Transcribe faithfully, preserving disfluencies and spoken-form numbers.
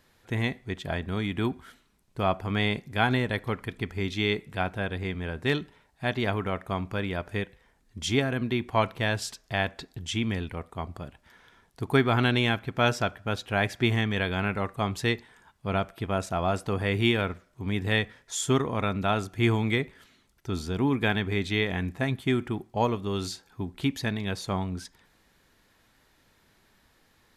हैं, विच I know you do, तो आप हमें गाने रिकॉर्ड करके भेजिए गाता रहे मेरा दिल एट याहू डॉट कॉम पर या फिर जी R M D podcast at ji mail dot com पर। तो कोई बहाना नहीं है आपके पास, आपके पास ट्रैक्स भी हैं मेरा गाना डॉट कॉम से, और आपके पास आवाज़ तो है ही, और उम्मीद है सुर और अंदाज़ भी होंगे, तो ज़रूर गाने भेजिए। And thank you to all of those who keep sending us songs